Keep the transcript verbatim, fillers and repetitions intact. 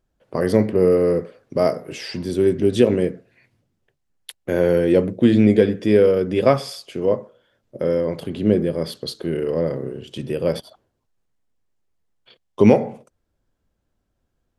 Par exemple, euh, bah, je suis désolé de le dire, mais euh, il y a beaucoup d'inégalités euh, des races, tu vois, Euh, entre guillemets des races, parce que voilà, je dis des races. Comment?